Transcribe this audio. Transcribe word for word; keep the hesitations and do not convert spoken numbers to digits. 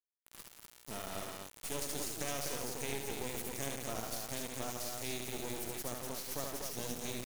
Uh, just as the Passover paved the way for Pentecost, Pentecost paved the way for trumpets, trumpets then paved